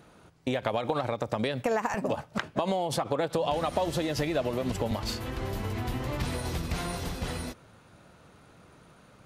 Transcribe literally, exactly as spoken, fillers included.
Y acabar con las ratas también. Claro. Bueno, vamos a, con esto a una pausa y enseguida volvemos con más.